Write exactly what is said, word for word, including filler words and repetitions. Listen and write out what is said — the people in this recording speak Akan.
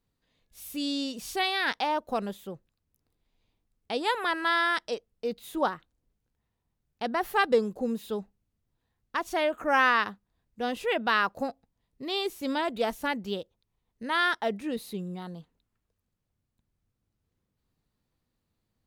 si hyɛn a ɛrekɔ no so. Ɛyɛ ma na etu a, ɛbɛfa benkum so. Akyɛre koraa, dɔnhwere baako ne sima aduasa deɛ na aduru Sunnwane.